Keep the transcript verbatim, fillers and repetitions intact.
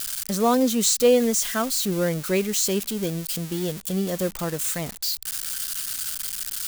As long as you stay in this house, you are in greater safety than you can be in any other part of France.